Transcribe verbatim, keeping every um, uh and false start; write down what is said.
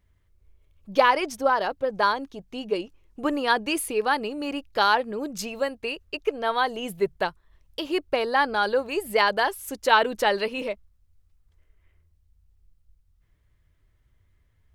Garage ਦੁਆਰਾ ਪ੍ਰਦਾਨ ਕੀਤੀ ਗਈ ਬੁਨਿਆਦੀ ਸੇਵਾ ਨੇ ਮੇਰੀ ਕਾਰ ਨੂੰ ਜੀਵਨ 'ਤੇ ਇੱਕ ਨਵਾਂ ਲੀਜ਼ ਦਿੱਤਾ, ਇਹ ਪਹਿਲਾਂ ਨਾਲੋਂ ਵੀ ਜ਼ਿਆਦਾ ਸੁਚਾਰੂ ਚੱਲ ਰਹੀ ਹੈ!